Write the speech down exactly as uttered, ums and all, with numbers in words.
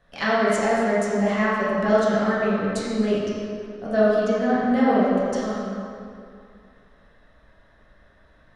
Albert's efforts on behalf of the Belgian army were too late, although he did not know it at the time.